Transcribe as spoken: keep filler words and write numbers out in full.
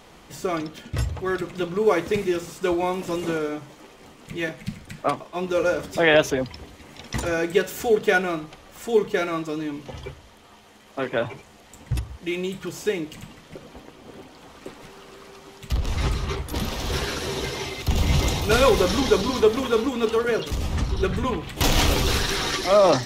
side. Where the, the blue, I think, is the ones on the... Yeah. Oh. On the left. Okay, I see him. Uh, get full cannon. Full cannons on him. Okay. They need to sink. No, no, the blue, the blue, the blue, the blue, not the red. The blue. Oh.